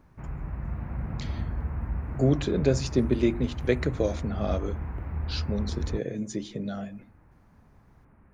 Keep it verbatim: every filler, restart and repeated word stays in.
Gut, dass ich den Beleg nicht weggeworfen habe, schmunzelte er in sich hinein.